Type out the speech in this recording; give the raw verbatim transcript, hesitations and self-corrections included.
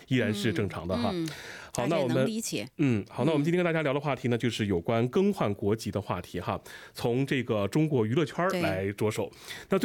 依然是正常的哈。嗯嗯好，那我们嗯，好，那我们今天跟大家聊的话题呢，就是有关更换国籍的话题哈，从这个中国娱乐圈来着手。那